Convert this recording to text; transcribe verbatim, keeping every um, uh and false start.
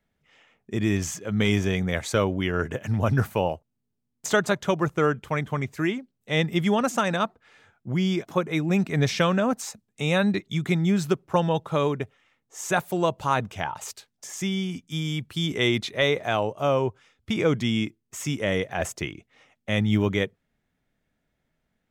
It is amazing. They are so weird and wonderful. It starts October third, twenty twenty-three. And if you want to sign up, we put a link in the show notes, and you can use the promo code CEPHALOPODCAST, C E P H A L O P O D C A S T, and you will get